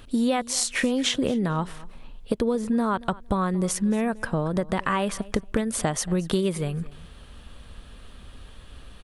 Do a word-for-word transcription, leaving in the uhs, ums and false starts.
Yet, strangely enough, it was not upon this miracle that the eyes of the princess were gazing.